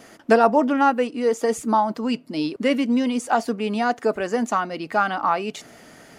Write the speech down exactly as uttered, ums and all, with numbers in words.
De la bordul navei U S S Mount Whitney, David Muniz a subliniat că prezența americană aici